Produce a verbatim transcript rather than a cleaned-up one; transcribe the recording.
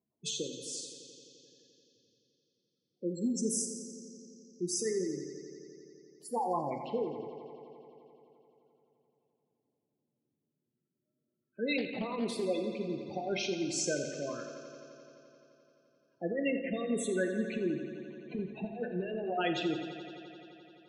الشمس. And Jesus was saying, it's not why I came. I didn't come so that you can be partially set apart. I didn't come so that you can compartmentalize your